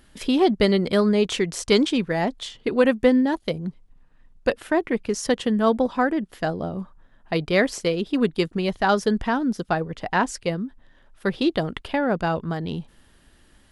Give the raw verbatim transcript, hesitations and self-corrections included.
If he had been an ill-natured, stingy wretch, it would have been nothing. But Frederick is such a noble-hearted fellow. I dare say he would give me a thousand pounds if I were to ask him, for he don't care about money."